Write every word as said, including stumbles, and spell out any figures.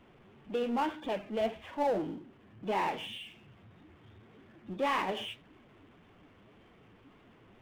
They must have left home, dash, dash,